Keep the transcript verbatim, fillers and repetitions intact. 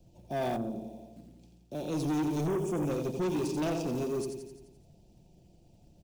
Um, as we heard from the, the previous lesson, it was